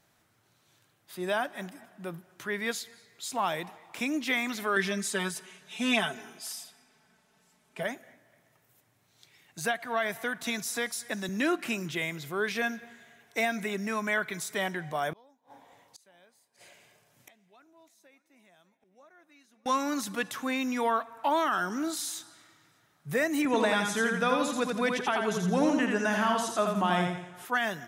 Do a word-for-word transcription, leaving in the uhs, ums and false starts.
See that in the previous slide? King James Version says hands, okay? Zechariah thirteen six in the New King James Version and the New American Standard Bible says, and one will say to him, what are these wounds between your arms? Then he will answer, those with which I was wounded in the house of my friend.